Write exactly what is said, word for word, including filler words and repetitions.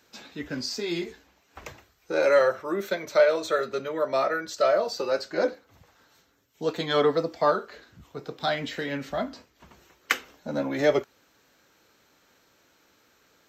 You can see that our roofing tiles are the newer modern style, so that's good. Looking out over the park with the pine tree in front. And then we have a